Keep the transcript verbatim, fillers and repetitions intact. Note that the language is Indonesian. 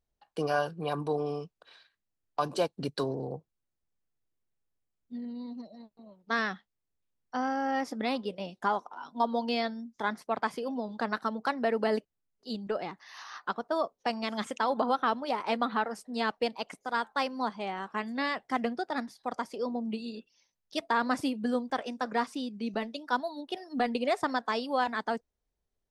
tinggal nyambung ojek gitu. Hmm, nah, uh, sebenarnya gini, kalau ngomongin transportasi umum, karena kamu kan baru balik Indo ya, aku tuh pengen ngasih tahu bahwa kamu ya emang harus nyiapin extra time lah ya, karena kadang tuh transportasi umum di kita masih belum terintegrasi dibanding kamu mungkin bandinginnya sama Taiwan atau